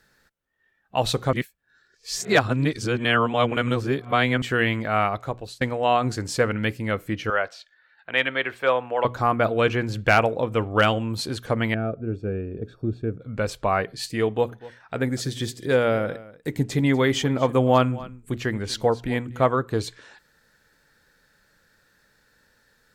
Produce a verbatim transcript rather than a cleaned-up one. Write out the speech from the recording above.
Also come with ja, ze nemen mij one buying them, featuring uh, a couple sing-alongs and seven making-of featurettes. An animated film, Mortal Kombat Legends Battle of the Realms, is coming out. There's a exclusive Best Buy Steelbook. I think this is just uh, a continuation of the one featuring the Scorpion cover, because